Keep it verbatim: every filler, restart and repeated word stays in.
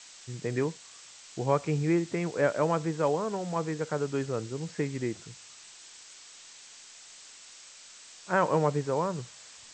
entendeu? O Rock in Rio ele tem é, é uma vez ao ano ou uma vez a cada dois anos? Eu não sei direito. Ah, é uma vez ao ano?